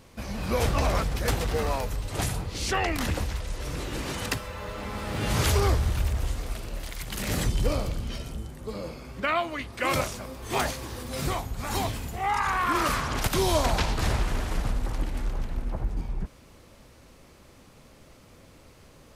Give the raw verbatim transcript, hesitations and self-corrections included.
You know what I'm capable of. Show me! Now we got us a fight!